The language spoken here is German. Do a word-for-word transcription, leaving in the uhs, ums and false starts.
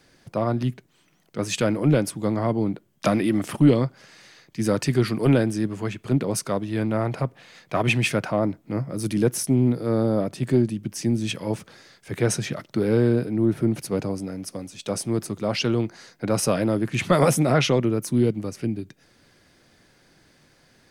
daran liegt, dass ich da einen Online-Zugang habe und dann eben früher diese Artikel schon online sehe, bevor ich die Printausgabe hier in der Hand habe, da habe ich mich vertan. Ne? Also die letzten äh, Artikel, die beziehen sich auf Verkehrsrecht aktuell null fünf zweitausendeinundzwanzig. Das nur zur Klarstellung, dass da einer wirklich mal was nachschaut oder zuhört und was findet.